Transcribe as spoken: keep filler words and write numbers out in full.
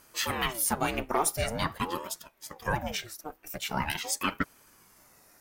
чем между собой не просто из необходимости. Сотрудничество – это человеческое